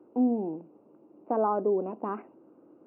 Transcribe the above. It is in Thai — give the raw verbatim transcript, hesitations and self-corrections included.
อืม จะรอดูนะจ๊ะ